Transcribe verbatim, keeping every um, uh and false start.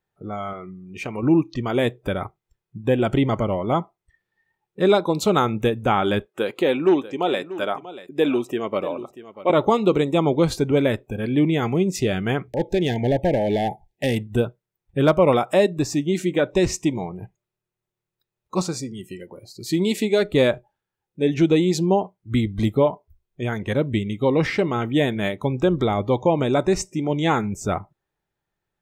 la, diciamo, l'ultima lettera della prima parola, e la consonante Dalet, che è l'ultima lettera dell'ultima parola. Ora, quando prendiamo queste due lettere e le uniamo insieme, otteniamo la parola Ed, e la parola Ed significa testimone. Cosa significa questo? Significa che nel giudaismo biblico e anche rabbinico lo Shema viene contemplato come la testimonianza